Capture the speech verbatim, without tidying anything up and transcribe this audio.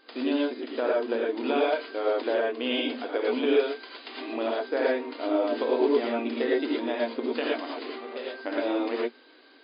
Sebenarnya secara bulan bulat, uh, bulan Mei akan mula melakukan uh, urus yang diintegrasi dengan kebutuhan kerana mereka